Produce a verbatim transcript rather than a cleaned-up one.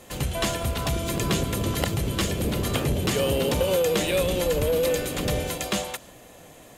Yo ho, yo ho.